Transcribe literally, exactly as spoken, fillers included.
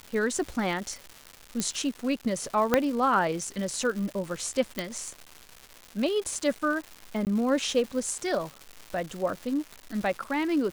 Here is a plant whose chief weakness already lies in a certain over-stiffness, made stiffer and more shapeless still by dwarfing and by cramming with